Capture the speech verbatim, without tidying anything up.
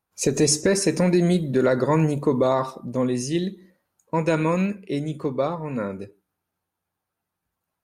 Cette espèce est endémique de la Grande-Nicobar dans les îles Andaman et Nicobar en Inde.